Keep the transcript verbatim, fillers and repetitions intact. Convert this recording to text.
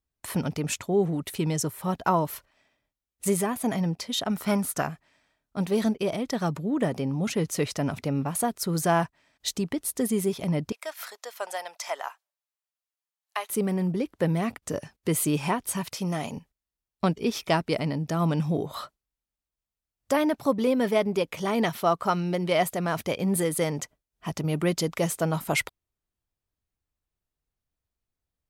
Zöpfen und dem Strohhut fiel mir sofort auf. Sie saß an einem Tisch am Fenster, und während ihr älterer Bruder den Muschelzüchtern auf dem Wasser zusah, stibitzte sie sich eine dicke Fritte von seinem Teller. Als sie meinen Blick bemerkte, biss sie herzhaft hinein, und ich gab ihr einen Daumen hoch. »Deine Probleme werden dir kleiner vorkommen, wenn wir erst einmal auf der Insel sind«, hatte mir Bridget gestern noch versprochen.